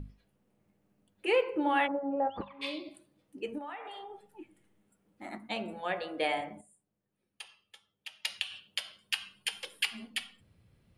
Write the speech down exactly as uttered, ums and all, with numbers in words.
Good morning, lovely. Good morning. Good morning, Dance.